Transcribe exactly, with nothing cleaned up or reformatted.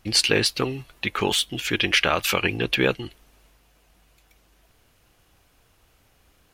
Dienstleistung die Kosten für den Staat verringert werden?